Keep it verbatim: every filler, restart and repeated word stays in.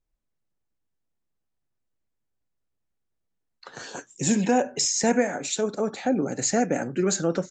السيزون ده السابع، الشوت اوت حلو، ده سابع، ما تقولي مثلا هو ده